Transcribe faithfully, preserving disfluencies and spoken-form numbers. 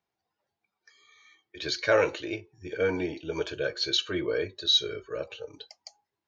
It is currently the only limited-access freeway to serve Rutland.